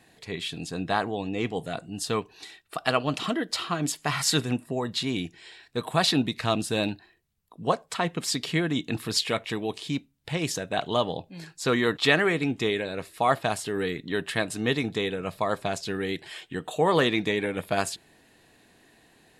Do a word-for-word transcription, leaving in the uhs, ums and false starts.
and that will enable that. And so at one hundred times faster than four G, the question becomes then, what type of security infrastructure will keep pace at that level? Mm. So you're generating data at a far faster rate, you're transmitting data at a far faster rate, you're correlating data at a faster